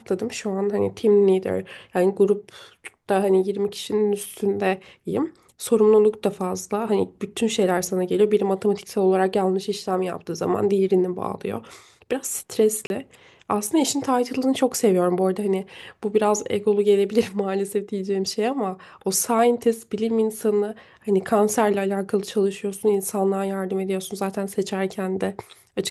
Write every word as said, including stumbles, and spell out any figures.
atladım. Şu an hani team leader, yani grupta hani yirmi kişinin üstündeyim. Sorumluluk da fazla. Hani bütün şeyler sana geliyor. Biri matematiksel olarak yanlış işlem yaptığı zaman diğerini bağlıyor. Biraz stresli. Aslında işin title'ını çok seviyorum. Bu arada hani bu biraz egolu gelebilir maalesef diyeceğim şey, ama o scientist, bilim insanı, hani kanserle alakalı çalışıyorsun, insanlığa yardım ediyorsun. Zaten seçerken de